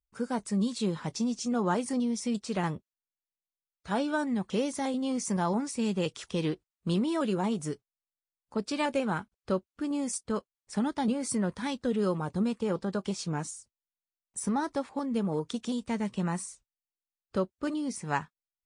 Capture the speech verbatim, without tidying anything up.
くがつにじゅうはちにちのワイズニュース一覧。台湾の経済ニュースが音声で聞ける、耳よりワイズ。こちらではトップニュースとその他ニュースのタイトルをまとめてお届けします。スマートフォンでもお聞きいただけます。トップニュースは、